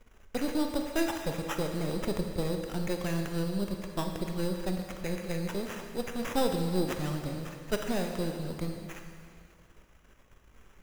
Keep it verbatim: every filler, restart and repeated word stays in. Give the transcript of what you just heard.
It is not the first of its sort made at this big, underground room with its vaulted roof and its great ranges, which were seldom used nowadays, for Claire gave no dinners.